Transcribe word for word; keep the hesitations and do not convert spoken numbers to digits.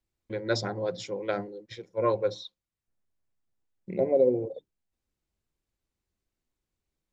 للناس عن وقت شغلها، مش الفراغ بس. إنما لو